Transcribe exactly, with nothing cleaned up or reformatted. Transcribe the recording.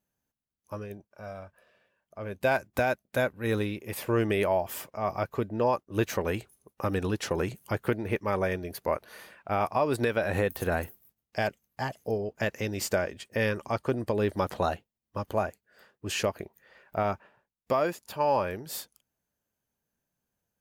I mean, uh, I mean that that that really it threw me off. Uh, I could not literally. I mean, literally, I couldn't hit my landing spot. Uh, I was never ahead today, at at all, at any stage, and I couldn't believe my play. My play was shocking. Uh, both times,